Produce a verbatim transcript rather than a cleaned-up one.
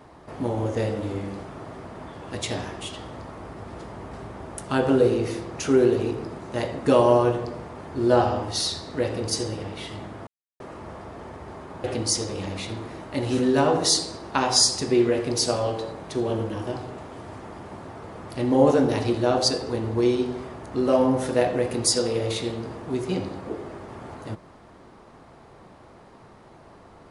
more than you are charged. I believe truly that God loves reconciliation. Reconciliation. And He loves us to be reconciled to one another. And more than that, He loves it when we long for that reconciliation with Him.